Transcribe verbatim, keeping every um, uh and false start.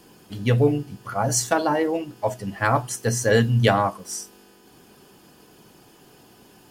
Regierung die Preisverleihung auf den Herbst desselben Jahres.